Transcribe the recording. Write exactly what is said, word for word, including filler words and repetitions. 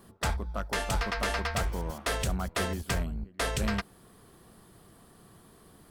Taco, taco, taco, taco, taco, chama que eles vêm, vem.